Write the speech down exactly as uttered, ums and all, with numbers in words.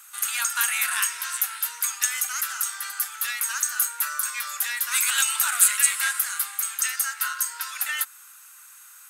Nia Parera. Budaya Tata. Budaya Tata. Pakai budaya Tata. Digelem karo sejen. Budaya Tata. Budaya Tata. Budaya